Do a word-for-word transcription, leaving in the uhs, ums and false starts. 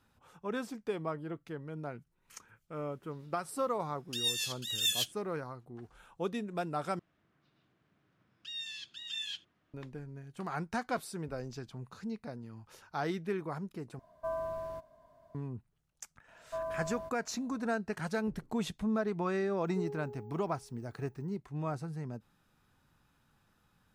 어렸을 때 막 이렇게 맨날 어, 좀 낯설어 하고요. 저한테 낯설어 하고 어디만 나가면 네, 좀 안타깝습니다. 이제 좀 크니까요. 아이들과 함께 좀 음, 가족과 친구들한테 가장 듣고 싶은 말이 뭐예요? 어린이들한테 물어봤습니다. 그랬더니 부모와 선생님한테